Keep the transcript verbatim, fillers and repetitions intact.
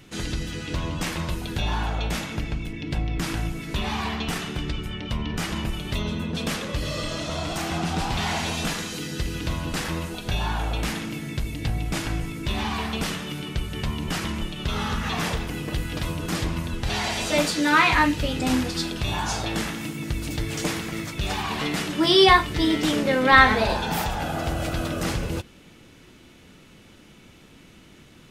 So tonight I'm feeding the chickens. We are feeding the rabbits.